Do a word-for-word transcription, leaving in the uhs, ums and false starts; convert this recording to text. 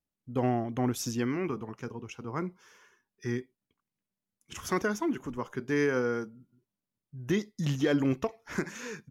dans, dans le sixième monde, dans le cadre de Shadowrun. Et je trouve ça intéressant, du coup, de voir que dès, euh, dès il y a longtemps,